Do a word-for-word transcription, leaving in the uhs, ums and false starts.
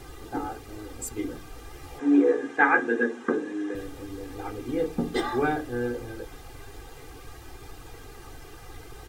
سليمان. تعددت العمليات و